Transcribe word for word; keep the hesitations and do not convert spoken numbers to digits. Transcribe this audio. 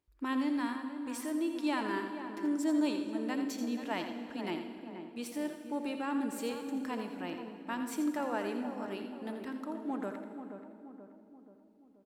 मानोना बिसोरनि गियाना थोंजोङै मोन्दांथिनिफ्राय फैनाय, बिसोर बबेबा मोनसे फुंखानिफ्राय बांसिन गावारि महरै नोंथांखौ मदद